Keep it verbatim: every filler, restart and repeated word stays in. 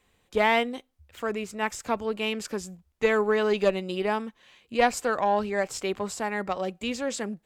again for these next couple of games because they're really going to need them. Yes, they're all here at Staples Center, but like these are some